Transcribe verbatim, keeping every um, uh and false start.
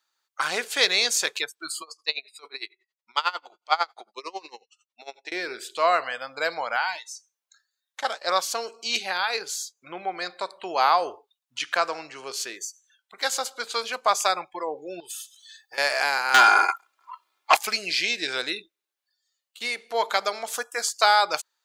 a referência que as pessoas têm sobre Mago, Paco, Bruno, Monteiro, Stormer, André Moraes, cara, elas são irreais no momento atual de cada um de vocês. Porque essas pessoas já passaram por alguns é, afligires ali, que, pô, cada uma foi testada,